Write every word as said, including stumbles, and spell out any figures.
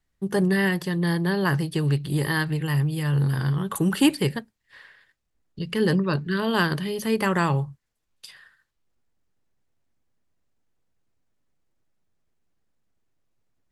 Thông tin ha, cho nên đó là thị trường việc à, việc làm bây giờ là nó khủng khiếp thiệt á. Những cái lĩnh vực đó là thấy thấy đau đầu.